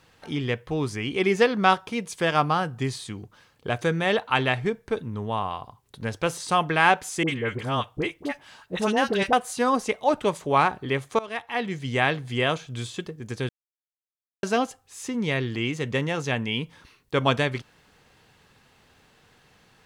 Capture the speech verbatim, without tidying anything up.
Il est posé et les ailes marquées différemment dessous. La femelle a la huppe noire. Une espèce semblable, c'est le grand pic. Son aire de répartition, c'est autrefois les forêts alluviales vierges du sud des États-Unis. La présence signalée ces dernières années de modèles